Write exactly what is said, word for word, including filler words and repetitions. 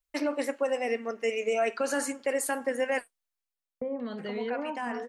es lo que se puede ver en Montevideo? ¿Hay cosas interesantes de ver? Sí, Montevideo como capital.